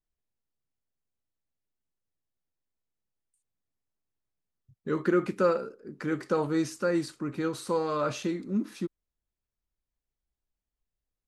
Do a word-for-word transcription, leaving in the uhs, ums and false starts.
Eu creio que tá, creio que talvez está isso, porque eu só achei um filme.